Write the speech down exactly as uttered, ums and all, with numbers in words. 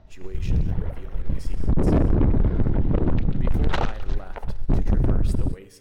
situation and revealing my secrets. Before I left to traverse the wasteland,